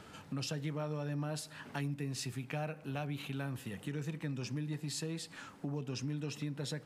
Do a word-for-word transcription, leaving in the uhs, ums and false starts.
nos ha llevado además a intensificar la vigilancia. Quiero decir que en dos mil dieciséis hubo dos mil doscientas actividades